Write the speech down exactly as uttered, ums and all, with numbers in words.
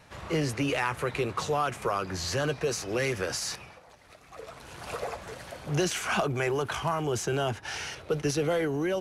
is the African clawed frog, Xenopus laevis. This frog may look harmless enough, but there's a very real